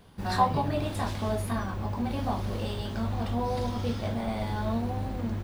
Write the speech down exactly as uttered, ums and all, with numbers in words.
เขาก็ไม่ได้จับโทรศัพท์เขาก็ไม่ได้บอกตัวเองก็ขอโทษผิดไปแล้ว